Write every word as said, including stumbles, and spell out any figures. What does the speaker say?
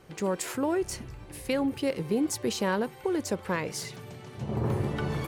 George Floyd filmpje wint speciale Pulitzerprijs.